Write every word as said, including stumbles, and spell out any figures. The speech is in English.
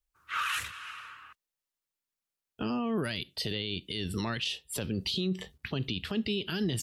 All right, today is March seventeenth, twenty twenty. On this